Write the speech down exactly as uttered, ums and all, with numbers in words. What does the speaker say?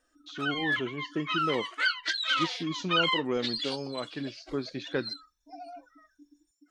sujo, a gente tem que, não, isso, isso não é problema, então aquelas coisas que a gente fica